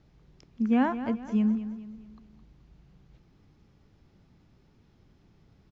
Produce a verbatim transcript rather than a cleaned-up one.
я один